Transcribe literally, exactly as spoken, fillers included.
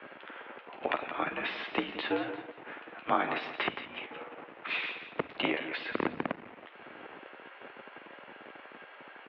one minus theta minus t dx.